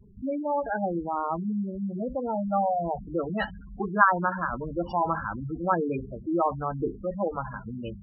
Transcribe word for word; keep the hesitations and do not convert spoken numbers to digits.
ไม่รอดอะไรวะมึงมึงไม่เป็นไรหรอกเดี๋ยวเนี่ยกูไลน์มาหามึงจะพอมาหามึงทุกวันเลยแต่กูยอมนอนดึกเพื่อโทรมาหามึงเอง